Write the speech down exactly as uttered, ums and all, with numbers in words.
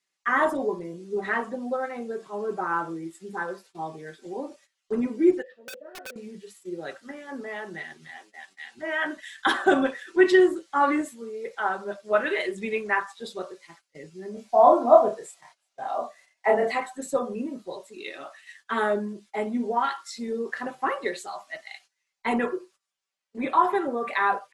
as a woman who has been learning the Talmud Bavli since I was twelve years old, when you read the Talmud Bavli, you just see like man, man, man, man, man, man, man, um, which is obviously um, what it is, meaning that's just what the text is. And then you fall in love with this text, though, and the text is so meaningful to you, um, and you want to kind of find yourself in it. And we often look at